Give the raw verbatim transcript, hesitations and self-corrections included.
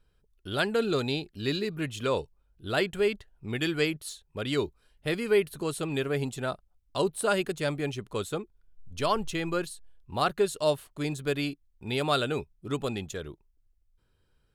లండన్లోని lily బ్రిడ్జ్లో lightweight, మిడిల్వెయిట్స్ మరియు heavyweights కోసం నిర్వహించిన ఔత్సాహిక ఛాంపియన్షిప్ కోసం John chambers, marquess of Queensberry నియమాలను రూపొందించారు.